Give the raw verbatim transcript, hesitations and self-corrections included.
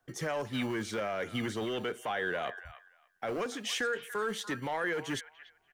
tell he was uh, he was a little bit fired up. I wasn't sure at first. Did Mario just